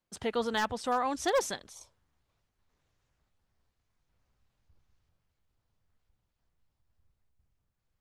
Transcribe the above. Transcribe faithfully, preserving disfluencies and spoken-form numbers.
pickles and apples to our own citizens.